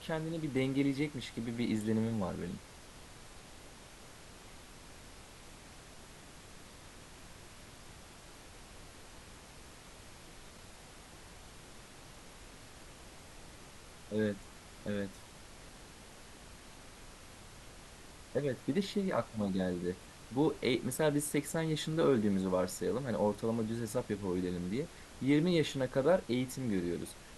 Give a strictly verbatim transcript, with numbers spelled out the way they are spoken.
kendini bir dengeleyecekmiş gibi bir izlenimim var benim. Evet, evet. Evet, bir de şey aklıma geldi. Bu e- mesela biz seksen yaşında öldüğümüzü varsayalım. Hani ortalama düz hesap yapabilelim diye. yirmi yaşına kadar eğitim görüyoruz.